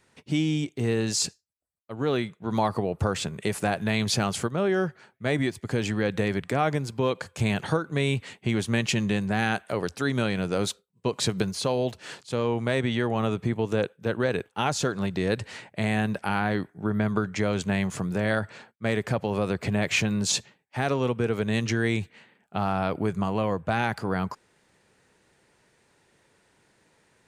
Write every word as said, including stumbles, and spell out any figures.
He is a really remarkable person. If that name sounds familiar, maybe it's because you read David Goggins' book, Can't Hurt Me. He was mentioned in that. Over three million of those books have been sold. So maybe you're one of the people that that read it. I certainly did. And I remembered Joe's name from there, made a couple of other connections, had a little bit of an injury uh, with my lower back around